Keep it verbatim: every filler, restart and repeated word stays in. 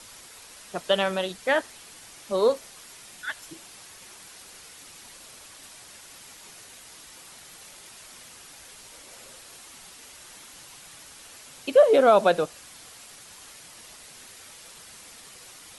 Captain America, Hulk, Nazi. Itu hero apa tuh?